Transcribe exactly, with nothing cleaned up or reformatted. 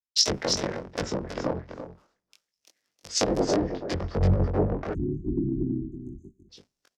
してたしてるってそうだけど、それが全部ってことなのか。